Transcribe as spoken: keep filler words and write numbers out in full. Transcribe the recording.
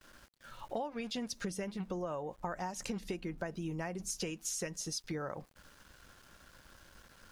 All regions presented below are as configured by the United States Census Bureau.